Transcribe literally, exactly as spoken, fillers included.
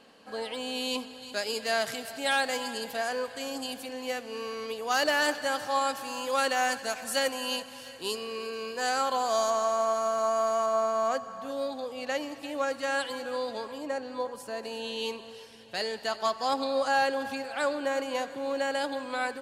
فإذا خفت عليه فألقيه في اليم ولا تخافي ولا تحزني إنا رادوه إليك وجاعلوه من المرسلين فالتقطه آل فرعون ليكون لهم عدوا